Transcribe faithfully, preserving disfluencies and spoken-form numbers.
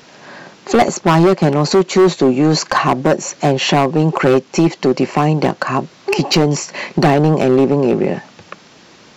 Flat buyers can also choose to use cupboards and shelving creative to define their kitchens, dining and living area.